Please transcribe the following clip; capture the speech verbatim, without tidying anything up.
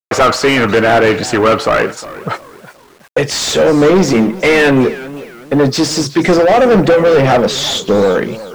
I've seen have been ad agency websites. It's so amazing, and and it just is because a lot of them don't really have a story.